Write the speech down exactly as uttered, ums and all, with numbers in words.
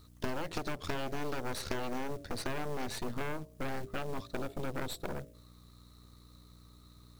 برای کتاب خریدن، لباس خریدن، پسرم مسیحا رنگ‌های مختلف لباس داره.